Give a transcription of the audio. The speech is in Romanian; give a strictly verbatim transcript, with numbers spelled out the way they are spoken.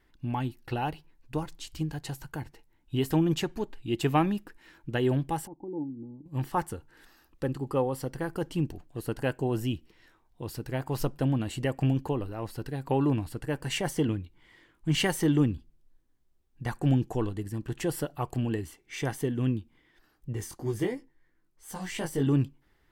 mai clari doar citind această carte. Este un început, e ceva mic, dar e un pas acolo în, în față. Pentru că o să treacă timpul, o să treacă o zi, o să treacă o săptămână și de acum încolo, da? O să treacă o lună, o să treacă șase luni. În șase luni, de acum încolo, de exemplu, ce o să acumulezi? Șase luni de scuze sau șase luni